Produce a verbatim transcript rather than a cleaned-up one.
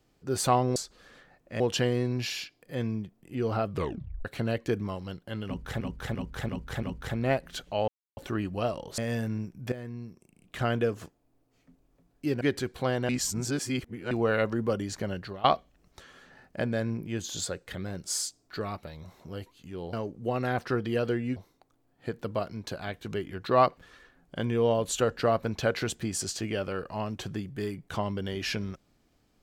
the songs will change, and you'll have the connected moment, and it'll kind of, kind of, kind of, kind of connect all three wells, and then kind of, you know, get to plan out see where everybody's gonna drop, and then you just like commence dropping. Like you'll, you know, one after the other, you hit the button to activate your drop, and you'll all start dropping Tetris pieces together onto the big combination